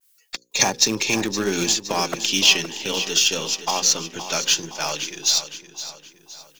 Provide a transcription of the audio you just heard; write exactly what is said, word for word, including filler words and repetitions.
Captain Kangaroo's Bob Keeshan hailed the show's awesome production values.